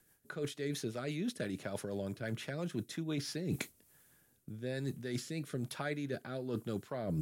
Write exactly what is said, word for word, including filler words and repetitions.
Coach Dave says, I used TidyCal for a long time, challenged with two-way sync. Then they sync from Tidy to Outlook, no problem.